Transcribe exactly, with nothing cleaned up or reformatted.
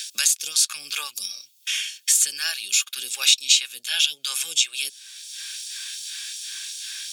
beztroską drogą. Scenariusz, który właśnie się wydarzał, dowodził je...